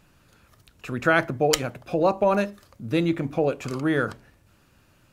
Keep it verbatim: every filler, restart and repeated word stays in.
To retract the bolt, you have to pull up on it, then you can pull it to the rear.